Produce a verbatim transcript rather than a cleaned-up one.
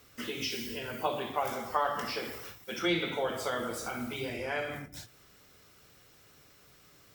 completion in a public-private partnership between the Port Service and B A M.